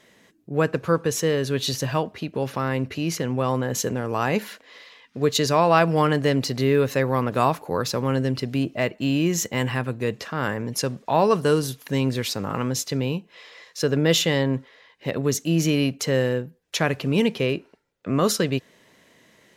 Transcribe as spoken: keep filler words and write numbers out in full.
what the purpose is, which is to help people find peace and wellness in their life, which is all I wanted them to do if they were on the golf course. I wanted them to be at ease and have a good time. And so all of those things are synonymous to me. So the mission was easy to try to communicate, mostly because